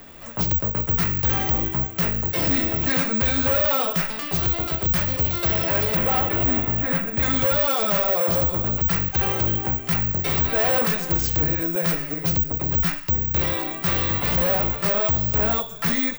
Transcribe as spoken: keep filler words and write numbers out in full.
Never felt before.